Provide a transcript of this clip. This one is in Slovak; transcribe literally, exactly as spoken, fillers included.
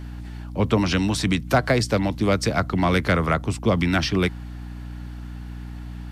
o tom, že musí byť taká istá motivácia, ako má lekár v Rakúsku, aby naši lekári